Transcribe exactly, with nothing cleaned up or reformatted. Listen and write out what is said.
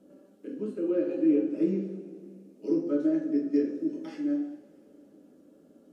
المستوى هذايا ضعيف وربما نداركوه احنا